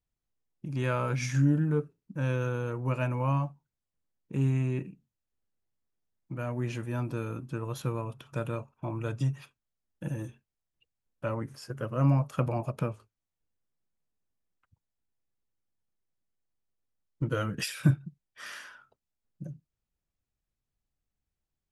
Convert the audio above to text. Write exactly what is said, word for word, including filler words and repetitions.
Il y a Jules, euh, Werenoi, et ben oui, je viens de, de le recevoir tout à l'heure, on me l'a dit. Et ben oui, c'était vraiment un très bon rappeur. Ben oui.